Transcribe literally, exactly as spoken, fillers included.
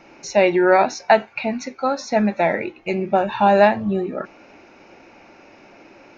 beside Ross at Kensico Cemetery in Valhalla, New York.